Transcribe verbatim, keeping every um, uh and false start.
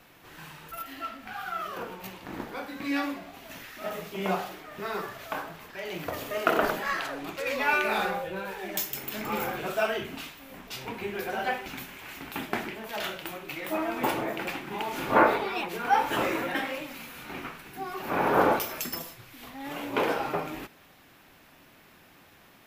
Các thịt kiêng. Các thịt kiêng. À. Cái này, cái này. Cái này nha. Đặt ra đi. Không kiếm được cái đó chắc.